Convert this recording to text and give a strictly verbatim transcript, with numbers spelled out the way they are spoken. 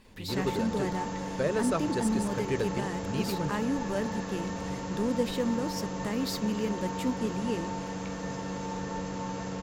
प्रशासन द्वारा अंतिम अनुमोदन के बाद इस आयु वर्ग के दो दशमलव सत्ताईस मिलियन बच्चों के लिए